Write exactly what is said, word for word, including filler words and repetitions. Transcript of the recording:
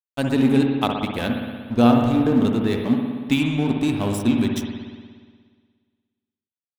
അഞ്ജലികൾ അർപ്പിക്കാൻ ഗാന്ധിയുടെ മൃതദേഹം തീൻമൂർത്തി ഹൗസിൽ വെച്ചു.